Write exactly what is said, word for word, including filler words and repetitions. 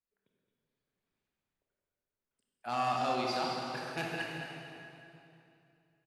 اه قوي صح.